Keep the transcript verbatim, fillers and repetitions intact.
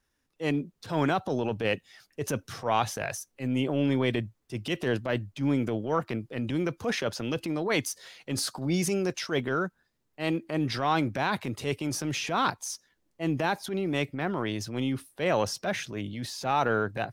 and tone up a little bit. It's a process. And the only way to, to get there is by doing the work and, and doing the push-ups and lifting the weights and squeezing the trigger and, and drawing back and taking some shots. And that's when you make memories. When you fail, especially, you solder that